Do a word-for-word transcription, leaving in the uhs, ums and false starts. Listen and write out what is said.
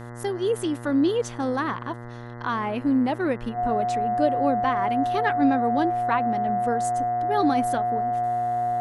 So easy for me to laugh. I, who never repeat poetry, good or bad, and cannot remember one fragment of verse to thrill myself with.